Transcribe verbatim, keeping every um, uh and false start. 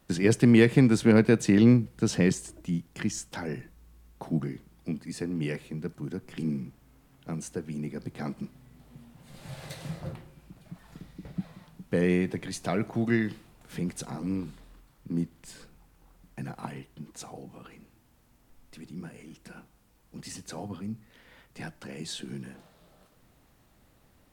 Das erste Märchen, das wir heute erzählen, das heißt Die Kristallkugel und ist ein Märchen der Brüder Grimm, eines der weniger bekannten. Bei der Kristallkugel fängt es an mit einer alten Zauberin. Die wird immer älter. Und diese Zauberin, die hat drei Söhne.